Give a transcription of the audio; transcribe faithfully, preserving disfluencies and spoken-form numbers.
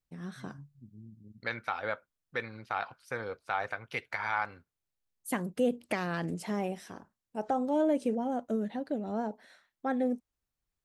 เนี้ยอืค่ะ มเป็นสายแบบเป็นสาย observe สายสังเกตการณ์สังเกตการณ์ใช่ค่ะแล้วตองก็เลยคิดว่าแบบเออถ้าเกิดว่าแบบวันหนึ่ง